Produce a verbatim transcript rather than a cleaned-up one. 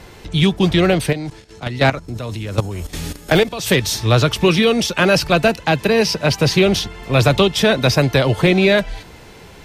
I ho continuarem fent al llarg del dia d'avui. Anem pels fets. Les explosions han esclatat a tres estacions, les d'Atocha, de Santa Eugènia